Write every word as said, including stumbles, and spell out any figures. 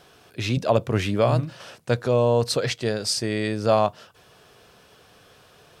žít, ale prožívat. Mm. Tak uh, co ještě si za